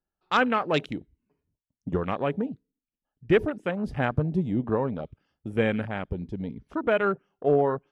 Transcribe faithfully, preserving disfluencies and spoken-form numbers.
I'm not like you. You're not like me. Different things happened to you growing up than happened to me, for better or